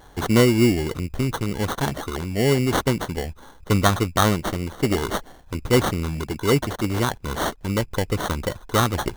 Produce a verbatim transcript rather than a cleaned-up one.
is no rule in painting or statuary more indispensable than that of balancing the figures and placing them with the greatest exactness in their proper centre of gravity.